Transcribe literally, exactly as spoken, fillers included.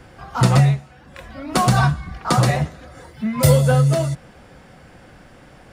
Okay. Moza. Okay. Moza.